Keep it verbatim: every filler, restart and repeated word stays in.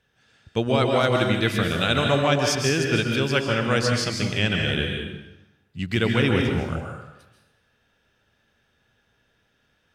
But why, why would it be different? And I don't know why this is, but it feels like whenever I see something animated, you get away with more.